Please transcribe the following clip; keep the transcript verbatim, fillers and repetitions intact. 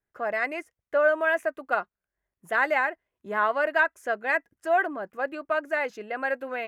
खऱ्यांनीच तळमळ आसा तुका. जाल्यार ह्या वर्गाक सगळ्यांत चड म्हत्व दिवपाक जाय आशिल्लें मरे तुवें.